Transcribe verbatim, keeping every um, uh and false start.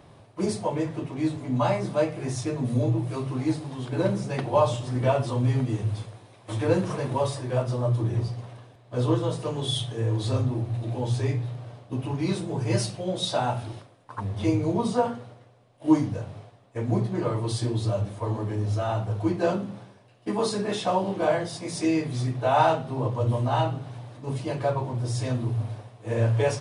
principalmente que o turismo que mais vai crescer no mundo é o turismo dos grandes negócios ligados ao meio ambiente, os grandes negócios ligados à natureza. Mas hoje nós estamos é, usando o conceito do turismo responsável. Quem usa, cuida. É muito melhor você usar de forma organizada, cuidando, que você deixar o lugar sem ser visitado, abandonado. No fim acaba acontecendo é, pesca